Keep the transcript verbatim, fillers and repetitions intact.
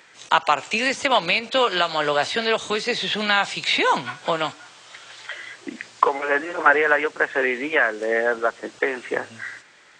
A partir de este momento, ¿la homologación de los jueces es una ficción o no? Como le digo, Mariela, yo preferiría leer la sentencia